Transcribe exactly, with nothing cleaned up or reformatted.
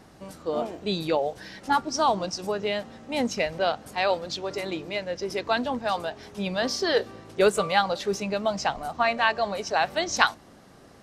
和理由。嗯、那不知道我们直播间面前的，还有我们直播间里面的这些观众朋友们，你们是有怎么样的初心跟梦想呢？欢迎大家跟我们一起来分享。